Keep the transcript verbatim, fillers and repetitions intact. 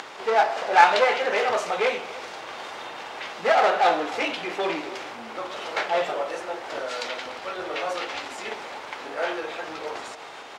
العمليه كده بقينا بصمجيه. نقرا الاول think before you do. دكتور بعد اذنك لما كل ما النظر بيزيد بنقلل حجم القرص.